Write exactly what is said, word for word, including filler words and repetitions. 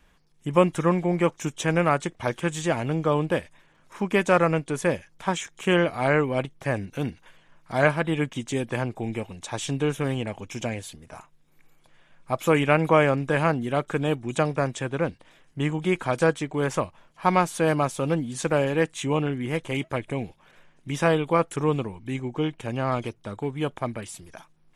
이번 드론 공격 주체는 아직 밝혀지지 않은 가운데 후계자라는 뜻의 타슈킬 알-와리텐은 알-하리르 기지에 대한 공격은 자신들 소행이라고 주장했습니다. 앞서 이란과 연대한 이라크 내 무장단체들은 미국이 가자 지구에서 하마스에 맞서는 이스라엘의 지원을 위해 개입할 경우 미사일과 드론으로 미국을 겨냥하겠다고 위협한 바 있습니다.